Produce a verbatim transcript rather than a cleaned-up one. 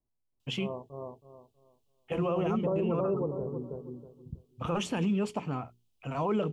ماشي. اه اه. حلو قوي يا عم تعليم الدنيا. طيب ولا ولا تهديد؟ ما خلاص تعليم يا اسطى، احنا انا هقول لك